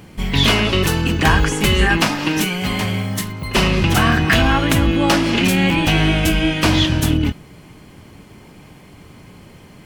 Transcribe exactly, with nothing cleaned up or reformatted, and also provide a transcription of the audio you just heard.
И так всегда будет, пока в любовь веришь.